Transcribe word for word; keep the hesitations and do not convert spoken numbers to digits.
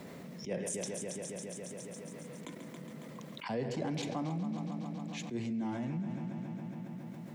Jetzt. Halt die Anspannung, spür hinein.